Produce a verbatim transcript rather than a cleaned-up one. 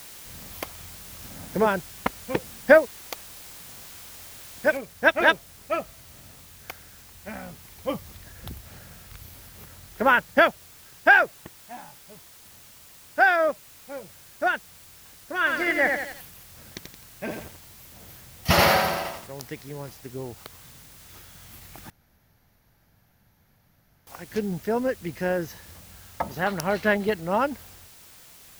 Come on. Help! Help! Help! Help! Come on! Help! Help! Help! Come on! Come on! Get in there! Don't think he wants to go. I couldn't film it because I was having a hard time getting on.